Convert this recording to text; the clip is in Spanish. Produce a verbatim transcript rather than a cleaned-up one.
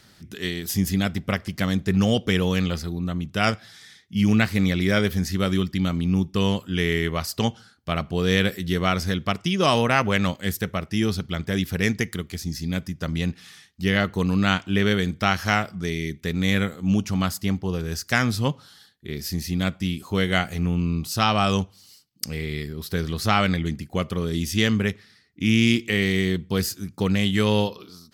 Eh, Cincinnati prácticamente no operó en la segunda mitad y una genialidad defensiva de último minuto le bastó para poder llevarse el partido. Ahora, bueno, este partido se plantea diferente. Creo que Cincinnati también llega con una leve ventaja de tener mucho más tiempo de descanso. Eh, Cincinnati juega en un sábado, eh, ustedes lo saben, el veinticuatro de diciembre, y eh, pues con ello